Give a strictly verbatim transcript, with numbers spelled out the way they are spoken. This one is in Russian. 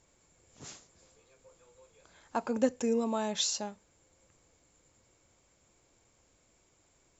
а когда ты ломаешься